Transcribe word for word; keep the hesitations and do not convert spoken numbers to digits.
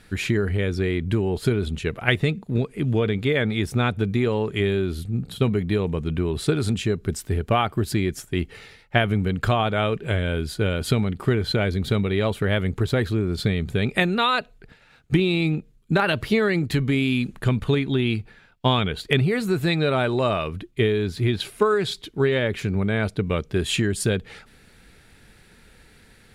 Scheer has a dual citizenship. I think what, again, is not the deal is, it's no big deal about the dual citizenship. It's the hypocrisy. It's the having been caught out as uh, someone criticizing somebody else for having precisely the same thing and not being, not appearing to be completely honest. And here's the thing that I loved is his first reaction when asked about this. Scheer said,